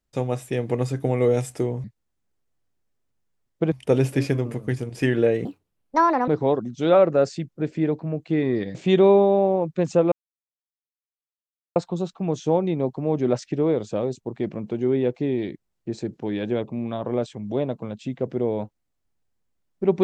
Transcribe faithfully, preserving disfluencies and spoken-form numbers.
pasado más tiempo, no sé cómo lo veas tú. Tal vez estoy siendo un poco Prefiero- insensible ahí. No, no, no. Mejor, yo la verdad sí prefiero como que, prefiero pensar la- las cosas como son y no como yo las quiero ver, ¿sabes? Porque de pronto yo veía que, que se podía llevar como una relación buena con la chica, pero, pero pues